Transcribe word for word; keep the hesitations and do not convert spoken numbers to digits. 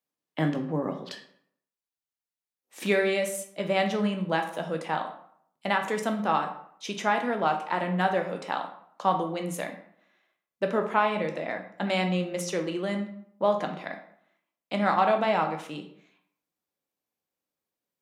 and the world. Furious, Evangeline left the hotel, and after some thought, she tried her luck at another hotel called the Windsor. The proprietor there, a man named Mister Leland, welcomed her. In her autobiography,